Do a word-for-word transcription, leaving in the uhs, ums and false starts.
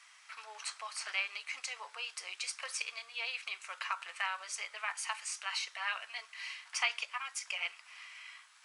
water bottle in. You can do what we do, just put it in in the evening for a couple of hours, let the rats have a splash about and then take it out again.